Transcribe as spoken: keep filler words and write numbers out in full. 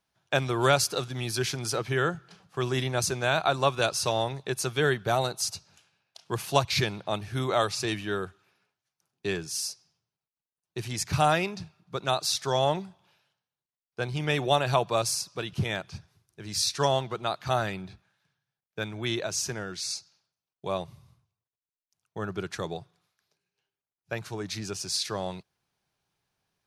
and the rest of the musicians up here for leading us in that. I love that song. It's a very balanced reflection on who our Savior is. If he's kind but not strong, then he may want to help us, but he can't. If he's strong but not kind, then we as sinners, well, we're in a bit of trouble. Thankfully, Jesus is strong.